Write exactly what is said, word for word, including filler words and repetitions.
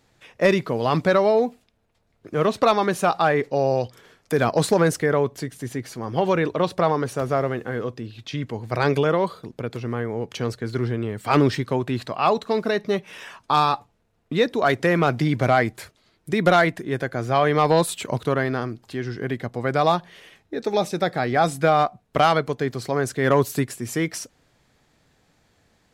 Erikou Lamperovou. Rozprávame sa aj o, teda o slovenskej Road šesťdesiatšesť som vám hovoril. Rozprávame sa zároveň aj o tých Jeepoch Wrangleroch, pretože majú občianske združenie fanúšikov týchto aut konkrétne. A je tu aj téma Deep Ride. Deep Ride je taká zaujímavosť, o ktorej nám tiež už Erika povedala. Je to vlastne taká jazda práve po tejto slovenskej Road šesťdesiatšesť.